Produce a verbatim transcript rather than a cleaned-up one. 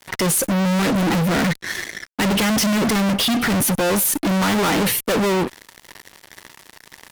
practice more than ever. I began to note down the key principles in my life that will